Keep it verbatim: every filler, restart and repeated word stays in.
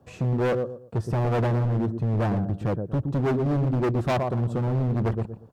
che stiamo vedendo negli ultimi tempi, cioè tutti quegli indie che di fatto non sono indie perché